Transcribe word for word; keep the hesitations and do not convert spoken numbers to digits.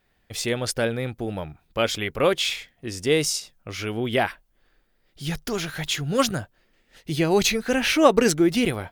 Всем остальным пумам: пошли прочь, здесь живу я. Я тоже хочу, можно? Я очень хорошо обрызгаю дерево.